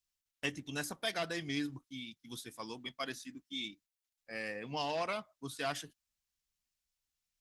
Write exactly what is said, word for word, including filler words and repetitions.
é tipo nessa pegada aí mesmo que, que você falou, bem parecido que é, uma hora você acha que